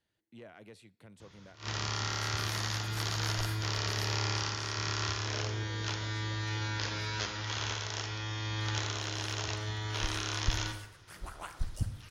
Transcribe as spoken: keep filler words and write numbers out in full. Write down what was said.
Yeah, I guess you're kind of talking about.